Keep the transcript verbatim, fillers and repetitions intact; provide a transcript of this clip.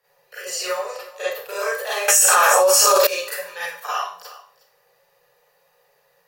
presumed that bird eggs are also taken when found.